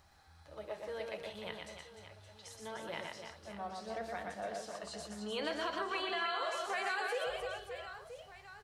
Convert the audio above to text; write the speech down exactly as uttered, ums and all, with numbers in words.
But like, I feel like I can't. Just not yet. My mom's at her friend's house, so it's just me and the Pupperinos, right, Ozzy?